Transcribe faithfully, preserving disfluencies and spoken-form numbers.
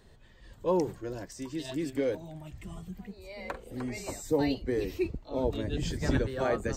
Oh, relax. See, he's yeah, he's good. Oh my god, look at it. Yeah, he's so big. Oh man, you should see the fight. Awesome.